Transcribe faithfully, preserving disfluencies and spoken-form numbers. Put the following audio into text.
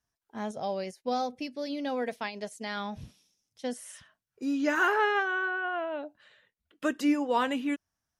As always. Well, people, you know where to find us now. Just... Yeah! But do you want to hear